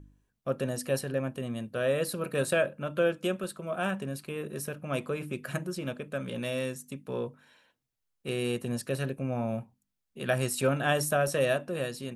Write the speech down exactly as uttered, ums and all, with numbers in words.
O tenés que hacerle mantenimiento a eso, porque, o sea, no todo el tiempo es como, ah, tienes que estar como ahí codificando, sino que también es tipo, eh, tienes que hacerle como eh, la gestión a esta base de datos y así.